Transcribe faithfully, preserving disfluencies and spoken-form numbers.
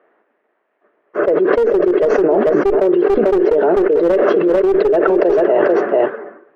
Sa vitesse de déplacement dépend du type de terrain et de l'activité de l'aquantosphère.